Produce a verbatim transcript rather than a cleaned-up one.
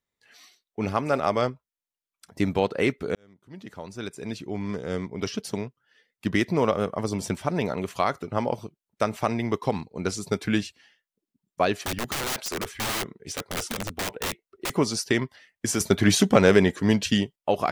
und haben dann aber den Bored Ape äh, Community Council letztendlich um ähm, Unterstützung gebeten oder einfach so ein bisschen Funding angefragt und haben auch dann Funding bekommen. Und das ist natürlich, weil für Yuga Labs oder für, ich sag mal, das ganze Bored Ape Ökosystem ist es natürlich super, ne, wenn die Community auch